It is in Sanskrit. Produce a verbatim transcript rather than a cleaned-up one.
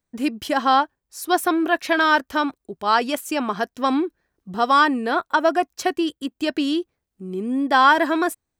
अपराधिभ्यः स्वसंरक्षणार्थम् उपायस्य महत्त्वं भवान् न अवगच्छति इत्यपि निन्दार्हम् अस्ति।